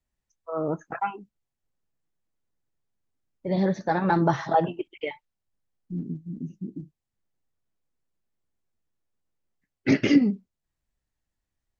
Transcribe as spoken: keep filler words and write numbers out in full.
Eh, sekarang jadi harus sekarang nambah lagi gitu ya.